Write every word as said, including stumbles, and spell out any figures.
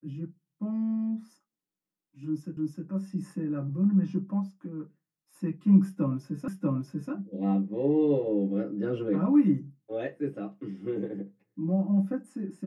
Je pense, je ne sais, je ne sais pas si c'est la bonne, mais je pense que c'est Kingston, c'est ça? Stone, c'est ça? Bravo! Vrai bien joué. Ah oui! Ouais, c'est ça. Bon, en fait, c'est c'est